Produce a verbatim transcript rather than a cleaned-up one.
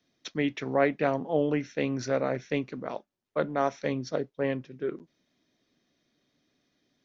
me to write down only things that I think about, but not things I plan to do.